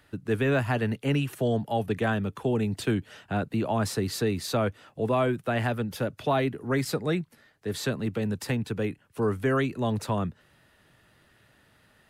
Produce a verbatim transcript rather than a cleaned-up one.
that they've ever had in any form of the game, according to uh, the I C C. So although they haven't uh, played recently, they've certainly been the team to beat for a very long time.